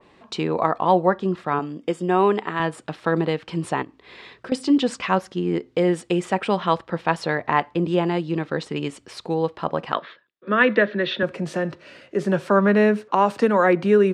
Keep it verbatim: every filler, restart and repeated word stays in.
to are all working from is known as affirmative consent. Kristen Juskowski is a sexual health professor at Indiana University's School of Public Health. My definition of consent is an affirmative, often or ideally